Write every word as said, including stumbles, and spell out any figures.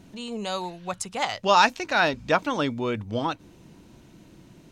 do you know what to get? Well, I think I definitely would want